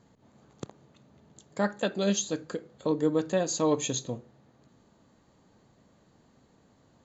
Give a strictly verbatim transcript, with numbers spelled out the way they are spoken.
как ты относишься к лгбт сообществу